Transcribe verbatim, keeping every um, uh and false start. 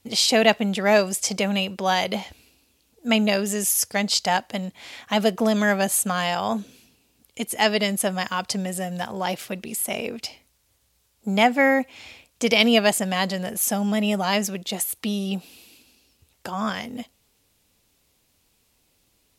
showed up in droves to donate blood. My nose is scrunched up and I have a glimmer of a smile. It's evidence of my optimism that life would be saved. Never did any of us imagine that so many lives would just be gone.